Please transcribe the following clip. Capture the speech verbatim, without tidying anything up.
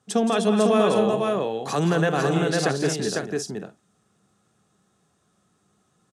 처음 마셨나봐요. 광란의 반응이 시작됐습니다.